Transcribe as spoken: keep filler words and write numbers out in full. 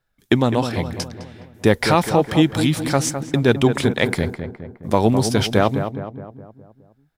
Immer noch hängt. Der K V P-Briefkasten in der dunklen Ecke. Warum muss der sterben?